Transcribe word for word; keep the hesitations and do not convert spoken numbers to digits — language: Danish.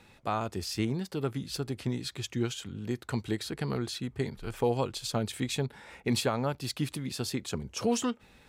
bare det seneste, der viser det kinesiske styres lidt komplekse, kan man vel sige pænt, forhold til science fiction. En genre, de skiftevis har set som en trussel,